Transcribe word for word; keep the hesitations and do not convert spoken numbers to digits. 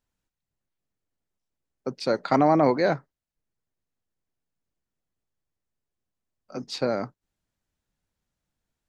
अच्छा, खाना वाना हो गया। अच्छा।